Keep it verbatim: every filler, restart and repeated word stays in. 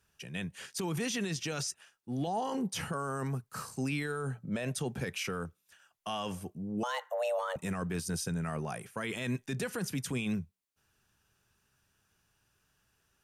And so a vision is just long-term, clear mental picture of what we want in our business and in our life, right? And the difference between